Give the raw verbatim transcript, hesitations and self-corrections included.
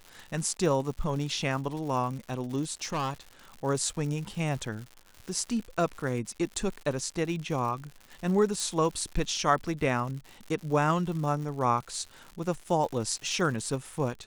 and still the pony shambled along at a loose trot or a swinging canter. The steep upgrades it took at a steady jog, and where the slopes pitched sharply down, it wound among the rocks with a faultless sureness of foot.